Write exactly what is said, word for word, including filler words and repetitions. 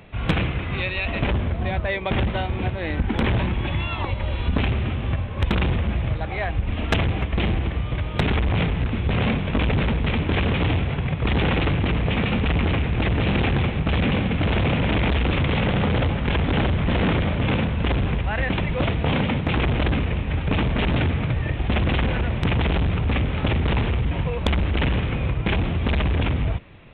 Yan yan. Ito yata yung magandang ano eh. Walang yan.